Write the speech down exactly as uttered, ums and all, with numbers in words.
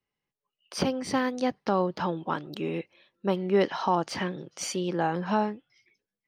青山一道同雲雨，明月何曾是兩鄉